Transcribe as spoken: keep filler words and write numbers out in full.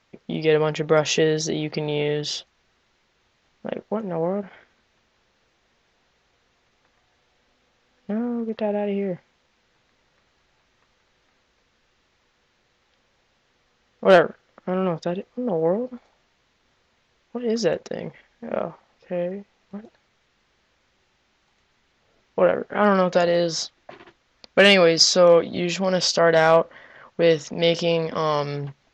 you get a bunch of brushes that you can use. Like, what in the world? No, get that out of here. Whatever. I don't know what that is. What in the world? What is that thing? Oh, okay. What? Whatever. I don't know what that is. But anyways, so you just want to start out with making um